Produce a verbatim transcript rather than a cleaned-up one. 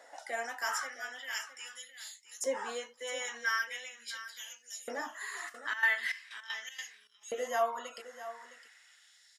কেননা কাছের মানুষের আত্মীয়দের কাছে বিয়েতে না গেলে ভীষণ খারাপ লাগে না। আর আমরা কেটে যাবো বলে কেটে যাবো বলে